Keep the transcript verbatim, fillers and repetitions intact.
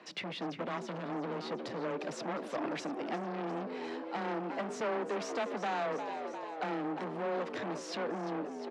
institutions, but also having a relationship to like a smartphone or something. I mean, um, and so there's stuff about um, the role of kind of certain